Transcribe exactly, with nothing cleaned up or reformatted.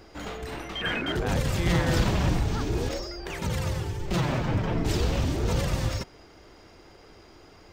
Back here.